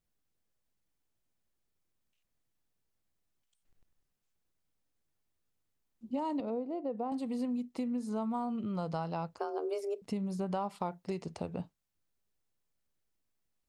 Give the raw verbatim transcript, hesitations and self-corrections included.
Yani öyle de bence bizim gittiğimiz zamanla da alakalı. Biz gittiğimizde daha farklıydı tabii.